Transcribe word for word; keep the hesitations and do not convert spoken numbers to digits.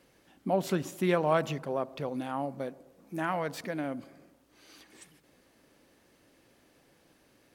Mostly theological up till now, but now it's going to